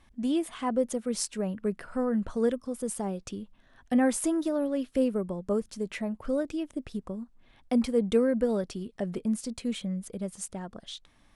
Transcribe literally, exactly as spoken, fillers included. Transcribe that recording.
These habits of restraint recur in political society and are singularly favorable both to the tranquility of the people and to the durability of the institutions it has established.